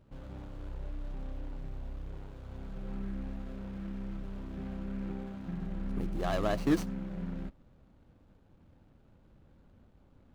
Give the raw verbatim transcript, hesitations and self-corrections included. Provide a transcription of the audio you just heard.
Make the eyelashes.